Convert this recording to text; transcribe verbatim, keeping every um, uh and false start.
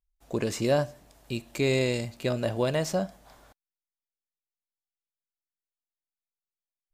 Curiosidad. ¿Y qué, qué onda? ¿Es buena esa?